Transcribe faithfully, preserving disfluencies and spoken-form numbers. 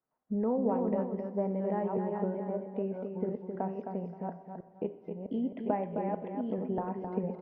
No wonder this vanilla yogurt tastes disgusting. Its eat by date is last year.